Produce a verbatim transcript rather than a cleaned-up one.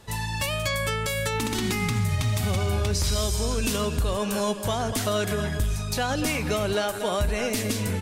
सबु लोक मो पाखरु चली गला परे